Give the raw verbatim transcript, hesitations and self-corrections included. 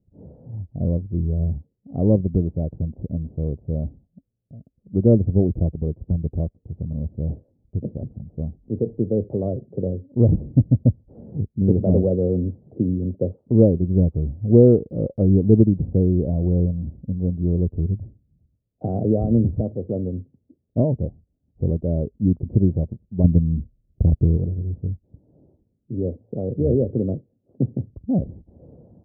I love the uh, I love the British accent, and so it's uh, regardless of what we talk about, it's fun to talk to someone with a British accent. So we get to be very polite today, right? Talk about the weather and tea and stuff. Right, exactly. Where uh, are you at liberty to say uh, where in England you are located? Uh, yeah, I'm in southwest London. Oh, okay. So like uh, you consider yourself London proper or whatever they say. Yes. Uh, yeah. Yeah. Pretty much. Nice.